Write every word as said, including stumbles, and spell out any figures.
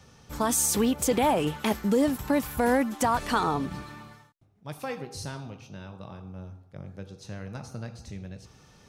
plus suite today at live preferred dot com. My favourite sandwich now that I'm uh, going vegetarian, that's the next two minutes.